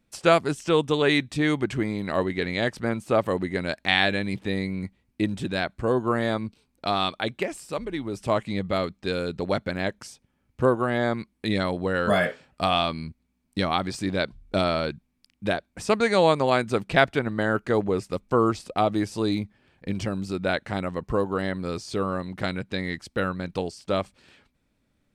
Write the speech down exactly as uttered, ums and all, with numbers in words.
stuff is still delayed too, between are we getting X-Men stuff? Are we going to add anything into that program? Um, I guess somebody was talking about the, the Weapon X program, you know, where, right. um, you know, obviously that, uh, that something along the lines of Captain America was the first, obviously, in terms of that kind of a program, the serum kind of thing, experimental stuff.